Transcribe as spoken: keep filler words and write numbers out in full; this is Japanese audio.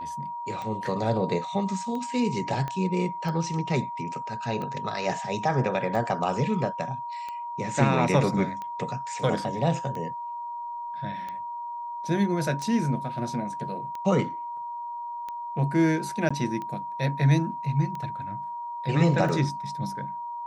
ですね。いや、本当なので、本当ソーセージだけで楽しみたいっていうと高いので、まあ野菜炒めとかでなんか混ぜるんだったら、安いのああ、入れとくそうですね。とかってそんな感じそうですね。なんですかね。はい。ちなみにごめんなさい、チーズの話なんですけど、はい。僕好きなチーズいっこあって、え、エメン、エメンタルかなエエメンタルチーメンタル。ズって知ってますか？